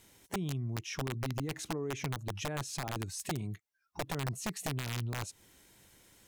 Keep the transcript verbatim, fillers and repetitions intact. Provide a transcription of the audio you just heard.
theme, which will be the exploration of the jazz side of Sting, who turned sixty-nine last